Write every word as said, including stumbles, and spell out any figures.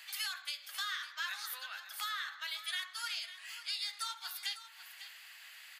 Четвертый, два, по русскому, два, по литературе и недопуск.